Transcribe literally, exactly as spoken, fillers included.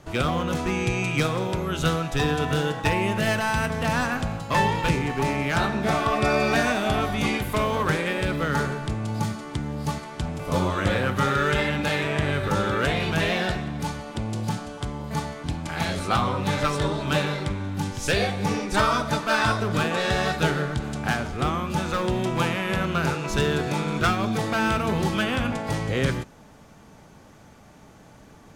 Gonna be yours until the day that I die. Oh baby, I'm gonna love you forever, forever and ever, amen. As long as old men sit and talk about the weather, as long as old women sit and talk about old men. If